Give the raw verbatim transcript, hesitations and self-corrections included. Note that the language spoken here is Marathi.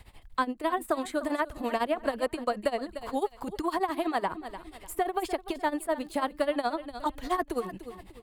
अंतराळ संशोधनात होणाऱ्या प्रगतीबद्दल खूप कुतूहल आहे मला. सर्व शक्यतांचा विचार करणं अफलातून.